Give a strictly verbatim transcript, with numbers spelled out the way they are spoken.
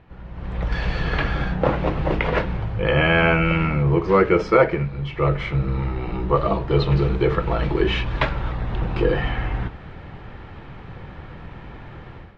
And looks like a second instruction, but oh, this one's in a different language. Okay.